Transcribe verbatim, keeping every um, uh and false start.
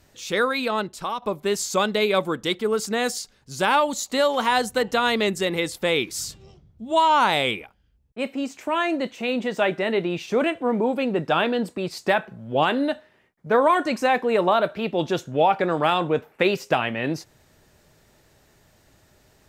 Cherry on top of this sundae of ridiculousness, Zhao still has the diamonds in his face. Why? If he's trying to change his identity, shouldn't removing the diamonds be step one? There aren't exactly a lot of people just walking around with face diamonds.